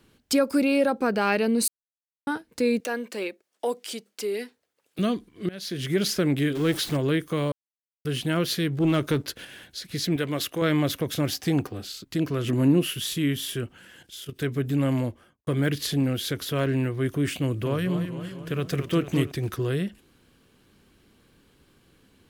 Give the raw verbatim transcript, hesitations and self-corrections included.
Tie, kurie yra padarę nusikaltimą, tai ten taip. O kiti? Na, mes išgirstamgi laiks nuo laiko, dažniausiai būna, kad, sakysim, demaskuojamas koks nors tinklas. Tinklas žmonių susijusių su taip vadinamu komerciniu seksualiniu vaikų išnaudojimu. Tai yra tarptautiniai tinklai.